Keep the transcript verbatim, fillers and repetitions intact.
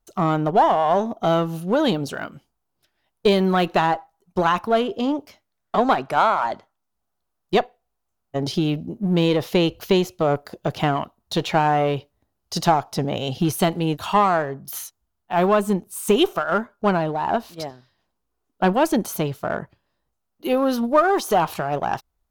on the wall of William's room in like that blacklight ink. Oh my God. Yep. And he made a fake Facebook account to try to talk to me. He sent me cards. I wasn't safer when I left. Yeah. I wasn't safer. It was worse after I left.